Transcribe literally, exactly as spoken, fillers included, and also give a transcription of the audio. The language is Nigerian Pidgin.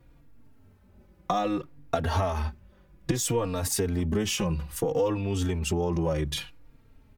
Al-Adha. This one a celebration for all Muslims worldwide.